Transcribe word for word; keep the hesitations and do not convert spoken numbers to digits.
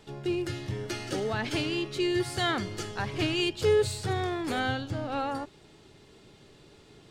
Oh, I hate you some, I hate you some, I love.